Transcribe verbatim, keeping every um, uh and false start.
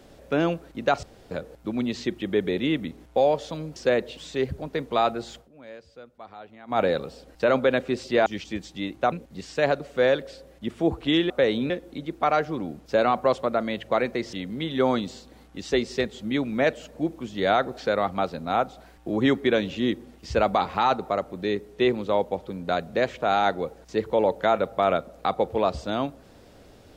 e da Serra do município de Beberibe possam sete ser contempladas com essa barragem amarelas. Serão beneficiados os distritos de, de Serra do Félix, de Forquilha, Peinha e de Parajuru. Serão aproximadamente quarenta e cinco milhões e seiscentos mil metros cúbicos de água que serão armazenados. O rio Pirangi, que será barrado para poder termos a oportunidade desta água ser colocada para a população.